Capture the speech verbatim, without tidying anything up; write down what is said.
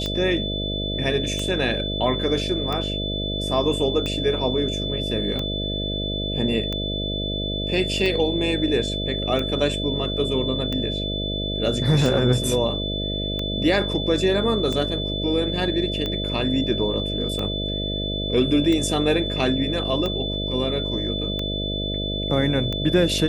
İşte hani düşünsene, arkadaşın var. Sağda solda bir şeyleri havaya uçurmayı seviyor. Hani pek şey olmayabilir. Pek arkadaş bulmakta zorlanabilir. Birazcık dışlanması evet. Doğal. Diğer kuklacı eleman da zaten kuklaların her biri kendi kalbiydi, doğru hatırlıyorsam. Öldürdüğü insanların kalbini alıp o kuklalara koyuyordu. Aynen. Bir de şey